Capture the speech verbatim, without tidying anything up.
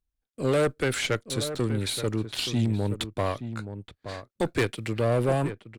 Lépe však cestovní sadu tří Montpák. Opět dodávám,